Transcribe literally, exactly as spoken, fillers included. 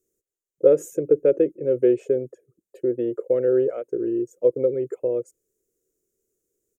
Thus, sympathetic innervation to the coronary arteries ultimately cause